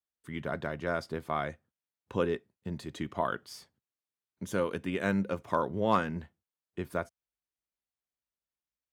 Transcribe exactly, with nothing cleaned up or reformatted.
for you to digest if I put it into two parts. And so at the end of part one, if that's